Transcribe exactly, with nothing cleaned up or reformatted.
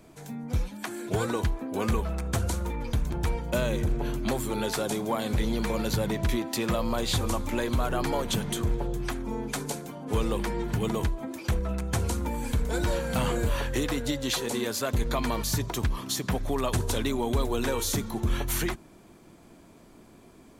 Wallo, wallo. Hey, movie unaweza rewind, nyimbo unaweza repeat, ila maisha una play mara moja tu. Wallo, wallo. Uh, hili jiji sheria zake kama msitu, usipokula utaliwa wewe leo siku free.